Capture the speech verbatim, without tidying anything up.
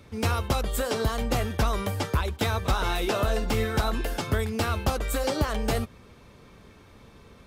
A bottle and then come, I can buy all the rum. Bring a bottle and then